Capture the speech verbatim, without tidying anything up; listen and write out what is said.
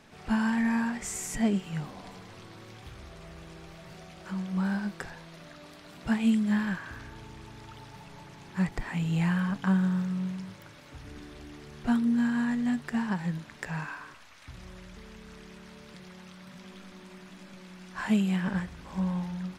para sa iyo ang magpahinga at hayaang pangalagaan ka. Hayaan mong